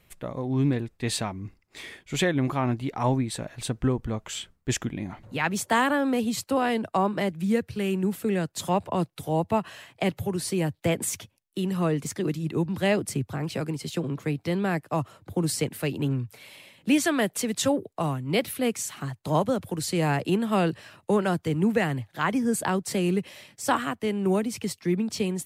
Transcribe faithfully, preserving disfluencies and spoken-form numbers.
og udmeldt det samme. Socialdemokraterne de afviser altså Blå Bloks beskyldninger. Ja, vi starter med historien om, at Viaplay nu følger trop og dropper at producere dansk indhold. Det skriver de i et åbent brev til brancheorganisationen Create Denmark og Producentforeningen. Ligesom at T V to og Netflix har droppet at producere indhold under den nuværende rettighedsaftale, så har den nordiske streamingtjeneste